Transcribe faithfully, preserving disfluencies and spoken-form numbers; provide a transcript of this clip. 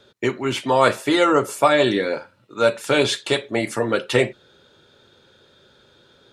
It was my fear of failure that first kept me from attempting